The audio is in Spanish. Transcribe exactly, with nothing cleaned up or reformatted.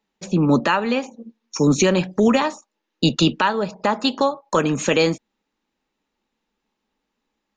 inmutables, funciones puras y tipado estático con inferencia.